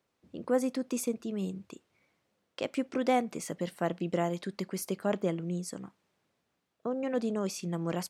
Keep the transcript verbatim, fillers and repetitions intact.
in quasi tutti i sentimenti, che è più prudente saper far vibrare tutte queste corde all'unisono. Ognuno di noi si innamora